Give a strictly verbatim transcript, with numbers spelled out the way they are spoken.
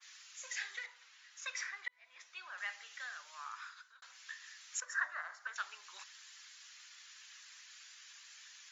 six hundred six hundred and it's still a replica. Wow. six hundred I expect something good.